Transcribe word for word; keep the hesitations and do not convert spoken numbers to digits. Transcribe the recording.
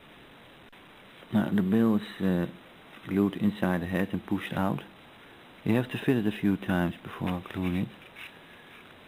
Now the bill is uh, glued inside the head and pushed out. You have to fit it a few times before gluing it.